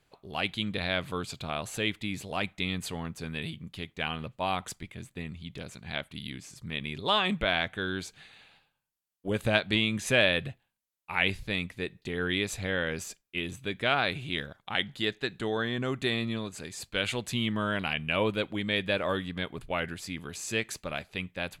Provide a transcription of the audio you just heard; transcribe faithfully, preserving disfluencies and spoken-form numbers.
liking to have versatile safeties like Dan Sorensen that he can kick down in the box, because then he doesn't have to use as many linebackers. With that being said, I think that Darius Harris is the guy here. I get that Dorian O'Daniel is a special teamer, and I know that we made that argument with wide receiver six, but I think that's